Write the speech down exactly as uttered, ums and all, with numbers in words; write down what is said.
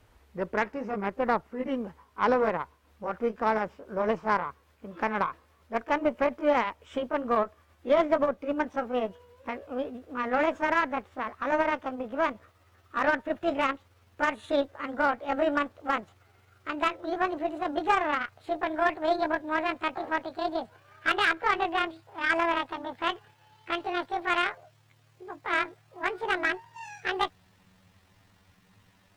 They practice a method of feeding aloe vera, what we call as lolesara in Kannada. That can be fed to a sheep and goat aged about three months of age. And lolesara, that's uh, aloe vera, can be given around fifty grams per sheep and goat every month once. And that even if it is a bigger uh, sheep and goat weighing about more than thirty to forty kgs, and up to one hundred grams aloe vera can be fed continuously for a, uh, once in a month. And the